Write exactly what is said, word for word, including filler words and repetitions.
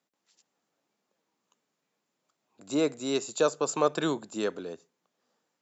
где где сейчас посмотрю где блядь